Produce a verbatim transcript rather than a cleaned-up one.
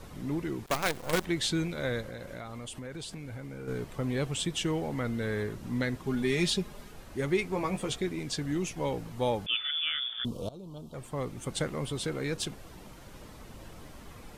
nu er det jo bare et øjeblik siden, at, at Anders Matthesen han havde premiere på sit show, og man, øh, man kunne læse, jeg ved ikke hvor mange forskellige interviews, hvor, hvor en ærlig mand, der for, fortalte om sig selv, og jeg til...